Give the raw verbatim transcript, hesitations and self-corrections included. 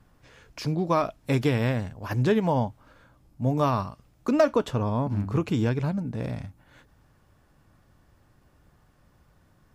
중국에게 완전히 뭐 뭔가 끝날 것처럼 음. 그렇게 이야기를 하는데